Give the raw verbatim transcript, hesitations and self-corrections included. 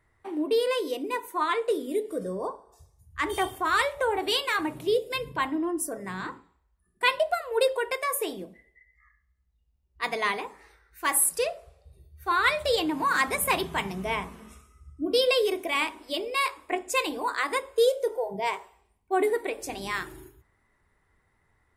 முடியில என்ன ஃபால்ட் இருக்குதோ அந்த ஃபால்ட்டோடவே நாம் ட்ரீட்மெண்ட் பண்ணணும்னு சொன்னால் கண்டிப்பாக முடி கொட்ட தான் செய்யும். அதனால் ஃபஸ்ட்டு ஃபால்ட்டு என்னமோ அதை சரி பண்ணுங்க. முடியில இருக்கிற என்ன பிரச்சனையோ அதை தீர்த்துக்கோங்க. பொடுகு பிரச்சனையா,